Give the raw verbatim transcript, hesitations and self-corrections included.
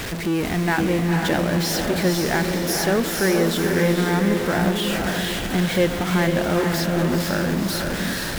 and that made me jealous because you acted so free as you ran around the brush and hid behind the oaks and the ferns.